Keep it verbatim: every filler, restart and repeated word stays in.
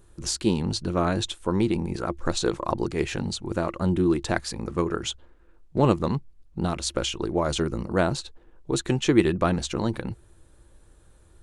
the schemes devised for meeting these oppressive obligations without unduly taxing the voters. One of them, not especially wiser than the rest, was contributed by Mister Lincoln.